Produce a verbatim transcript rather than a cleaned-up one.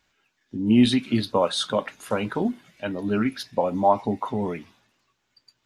The music is by Scott Frankel and the lyrics by Michael Korie.